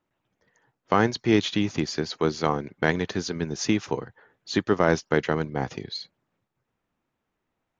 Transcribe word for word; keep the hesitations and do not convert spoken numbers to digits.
Vine's PhD thesis was on magnetism in the seafloor, supervised by Drummond Matthews.